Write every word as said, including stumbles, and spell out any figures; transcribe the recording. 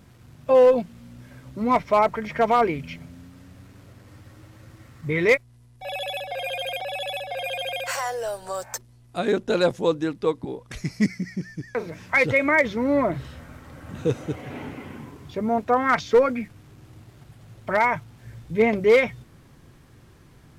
ou uma fábrica de cavalete. Beleza? Hello, moto. Aí o telefone dele tocou. Aí tem mais uma. Você montar um açougue pra vender